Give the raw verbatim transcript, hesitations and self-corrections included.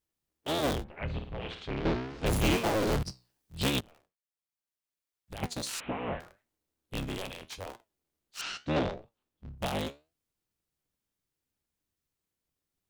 and as opposed to the Giants, Geno. That's a star in the N H L. Still, by